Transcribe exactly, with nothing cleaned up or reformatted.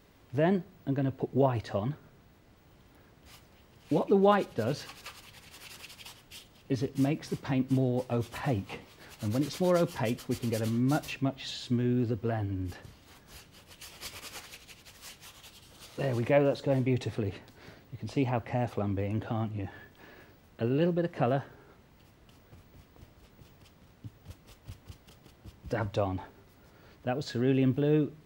Then I'm going to put white on. What the white does is it makes the paint more opaque. And when it's more opaque, we can get a much, much smoother blend. There we go, that's going beautifully. You can see how careful I'm being, can't you? A little bit of colour. Dabbed on. That was cerulean blue.